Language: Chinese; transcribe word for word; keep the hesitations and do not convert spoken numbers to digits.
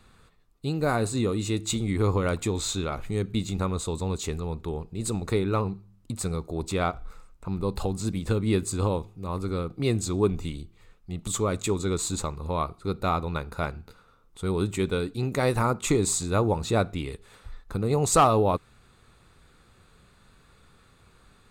应该还是有一些鲸鱼会回来救市啦，因为毕竟他们手中的钱这么多，你怎么可以让一整个国家他们都投资比特币了之后，然后这个面子问题你不出来救这个市场的话，这个大家都难看。所以我是觉得应该它确实它往下跌，可能用萨尔瓦